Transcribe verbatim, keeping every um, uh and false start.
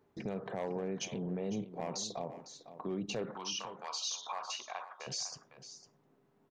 Signal coverage in many parts of Greater Boston was spotty at best.